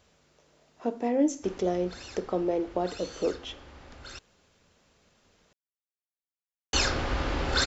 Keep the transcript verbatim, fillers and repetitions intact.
Her parents declined to comment what approach.